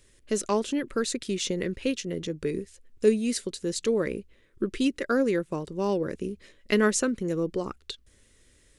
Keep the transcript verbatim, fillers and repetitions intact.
His alternate persecution and patronage of Booth, though useful to the story, repeat the earlier fault of Allworthy, and are something of a blot.